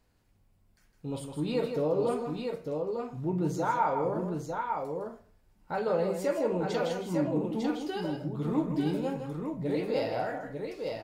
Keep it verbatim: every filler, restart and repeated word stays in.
uno Squirtle, Squirtle, Bulbasaur, Bulbasaur. Allora iniziamo con un Charmander, Groudon, Greavard, Greavard.